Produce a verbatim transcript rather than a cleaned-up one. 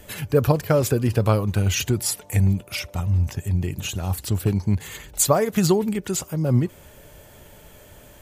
Der Podcast, der dich dabei unterstützt, entspannt in den Schlaf zu finden. Zwei Episoden gibt es, einmal mit